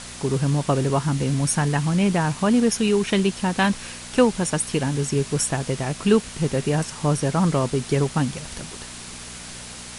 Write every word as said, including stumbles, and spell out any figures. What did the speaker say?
گروه مقابل با حمله مسلحانه در حالی به سوی او شلیک کردند که او پس از تیراندازی گسترده در کلوب تعدادی از حاضران را به گروگان گرفته بود.